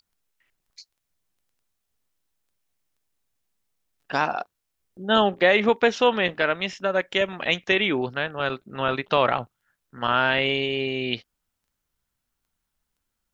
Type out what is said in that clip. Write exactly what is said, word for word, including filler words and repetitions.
Ca- Não, é em João Pessoa mesmo, cara. A minha cidade aqui é, é interior, né? Não é, não é litoral. Mas